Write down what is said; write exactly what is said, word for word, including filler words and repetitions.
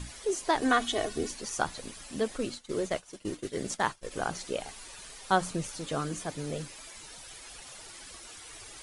"Is that matter of Mister Sutton, the priest who was executed in Stafford last year?" asked Mister John suddenly.